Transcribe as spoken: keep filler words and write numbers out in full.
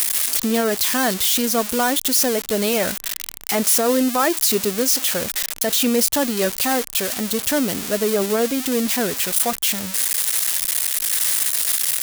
Near at hand, she is obliged to select an heir, and so invites you to visit her, that she may study your character and determine whether you are worthy to inherit her fortune.